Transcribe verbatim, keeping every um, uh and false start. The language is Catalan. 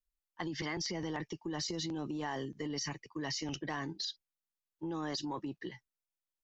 a diferència de l'articulació sinovial de les articulacions grans, no és movible.